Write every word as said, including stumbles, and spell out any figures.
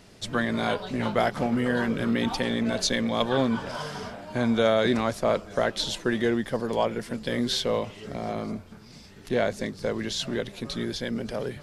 Just bringing that, you know, back home here and, and maintaining that same level, and and uh, you know, I thought practice was pretty good. We covered a lot of different things, so um, yeah, I think that we just we got to continue the same mentality.